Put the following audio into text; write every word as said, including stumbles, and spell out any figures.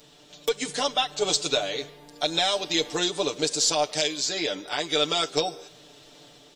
But you've come back to us today, and now with the approval of Mister Sarkozy and Angela Merkel,